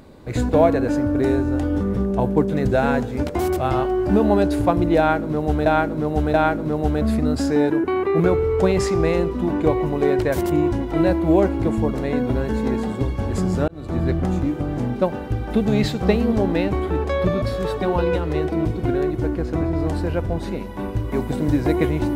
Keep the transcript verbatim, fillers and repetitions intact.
a história dessa empresa, a oportunidade, a, o meu momento familiar, o meu momento, o meu momento, o meu momento financeiro, o meu conhecimento que eu acumulei até aqui, o network que eu formei durante esses, esses anos de executivo. Então, tudo isso tem um momento, tudo isso tem um alinhamento muito grande para que essa decisão seja consciente. Eu costumo dizer que a gente